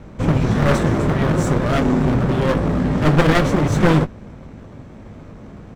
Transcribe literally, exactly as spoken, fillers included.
Western France, so that would be it. And then actually stayed